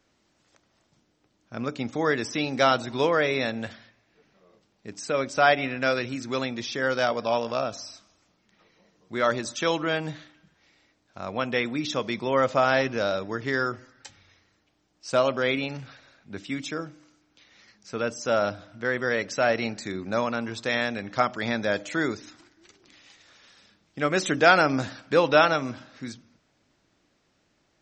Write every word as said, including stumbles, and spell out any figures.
I'm looking forward to seeing God's glory, and it's so exciting to know that He's willing to share that with all of us. We are His children. Uh, one day we shall be glorified. Uh, we're here celebrating the future. So that's uh, very, very exciting to know and understand and comprehend that truth. You know, Mister Dunham, Bill Dunham, who's